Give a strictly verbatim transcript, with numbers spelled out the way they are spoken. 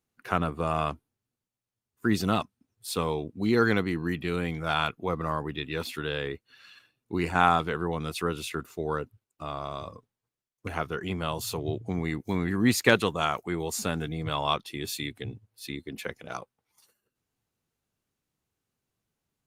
kind of uh, freezing up. So we are going to be redoing that webinar we did yesterday. We have everyone that's registered for it. Uh, we have their emails. So we'll, when we when we reschedule that, we will send an email out to you so you can so you can check it out.